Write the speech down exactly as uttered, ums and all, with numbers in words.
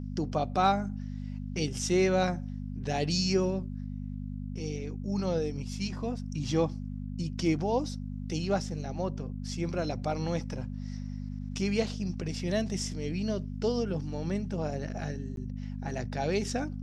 tu papá, el Seba, Darío, eh, uno de mis hijos y yo. Y que vos te ibas en la moto, siempre a la par nuestra. Qué viaje impresionante, se me vino todos los momentos a, a, a la cabeza.